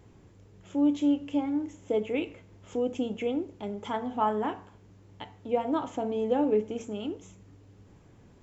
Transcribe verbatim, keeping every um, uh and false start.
Foo Chee Keng Cedric Foo Tee Jun and Tan Hwa Luck you are not familiar with these names